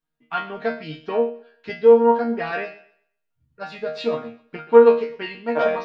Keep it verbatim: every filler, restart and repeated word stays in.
hanno capito che dovevano cambiare la situazione per quello che per il mezzo